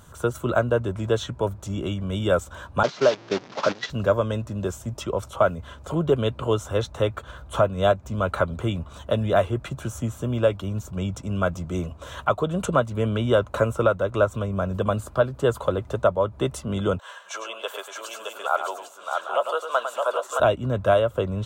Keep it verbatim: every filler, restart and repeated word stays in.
successful under the leadership of D A mayors, much like the coalition government in the city of Tshwane, through the Metro's hashtag Tshwane ya Tima campaign, and we are happy to see similar gains made in Madibeng. According to Madibeng Mayor Councillor Douglas Maimane, the municipality has collected about thirty million during the festival alone. Northwest municipalities are in a dire financial